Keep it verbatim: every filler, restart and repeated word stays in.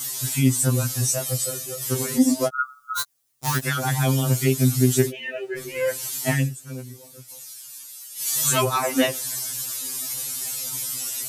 If you select this episode of the Waste Sweat, I have a lot of faith in producer Ian over here, and it's gonna be wonderful. So I bet.